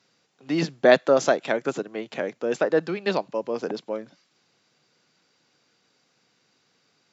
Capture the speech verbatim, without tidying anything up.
these better side characters are the main character. It's like they're doing this on purpose at this point.